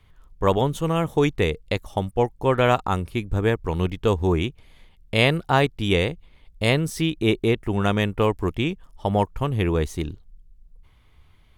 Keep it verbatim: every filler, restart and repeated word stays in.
প্ৰবঞ্চনাৰ সৈতে এক সম্পৰ্কৰ দ্বাৰা আংশিকভাৱে প্ৰণোদিত হৈ এন আই টি-য়ে এন চি এ এ টুৰ্ণামেণ্টৰ প্ৰতি সমৰ্থন হেৰুৱাইছিল।